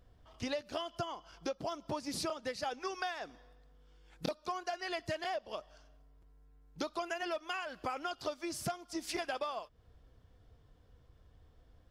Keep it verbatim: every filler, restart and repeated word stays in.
qu'il est grand temps de prendre position déjà nous-mêmes, de condamner les ténèbres, de condamner le mal par notre vie sanctifiée d'abord.